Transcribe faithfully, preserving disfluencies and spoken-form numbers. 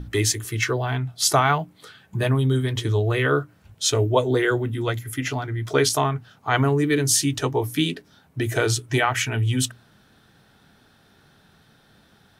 basic feature line style. Then we move into the layer. So what layer would you like your feature line to be placed on? I'm going to leave it in C topo feet because the option of use